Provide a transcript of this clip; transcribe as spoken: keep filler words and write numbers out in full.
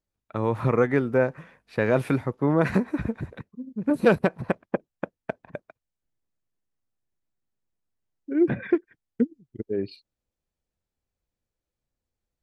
هو الراجل ده شغال في الحكومة؟ ماشي.